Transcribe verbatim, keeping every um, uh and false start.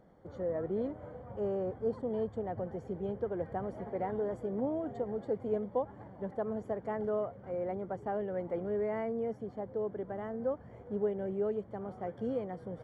ocho de abril eh, es un hecho, un acontecimiento que lo estamos esperando de hace mucho, mucho tiempo. Lo estamos acercando eh, el año pasado, el noventa y nueve años, y ya todo preparando. Y bueno, y hoy estamos aquí en Asunción.